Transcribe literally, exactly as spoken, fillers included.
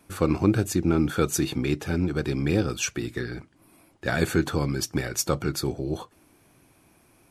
von hundertsiebenundvierzig Metern über dem Meeresspiegel. Der Eiffelturm ist mehr als doppelt so hoch.